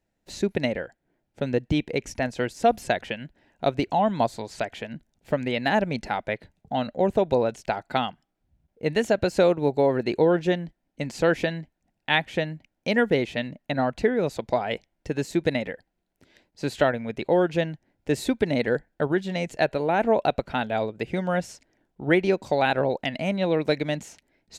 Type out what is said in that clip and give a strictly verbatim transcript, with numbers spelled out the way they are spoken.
supinator from the deep extensor subsection of the arm muscles section from the anatomy topic on orthobullets dot com. In this episode, we'll go over the origin, insertion, action, innervation, and arterial supply to the supinator. So starting with the origin, the supinator originates at the lateral epicondyle of the humerus, radial, collateral, and annular ligaments,